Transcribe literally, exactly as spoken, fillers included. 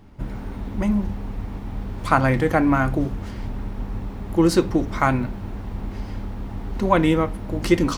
แม่งผ่านอะไรด้วยกันมากูกูรู้สึกผูกพันทุกวันนี้แบบกูคิดถึง